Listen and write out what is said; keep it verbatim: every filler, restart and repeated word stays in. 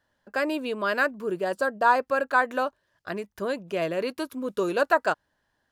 ग्राहकांनी विमानांत भुरग्याचो डायपर काडलो आनी थंय गॅलरींतूच मुतयलो ताका.